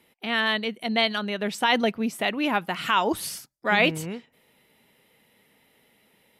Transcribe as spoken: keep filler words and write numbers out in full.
And it, and then on the other side, like we said, we have the house, right? Mm-hmm.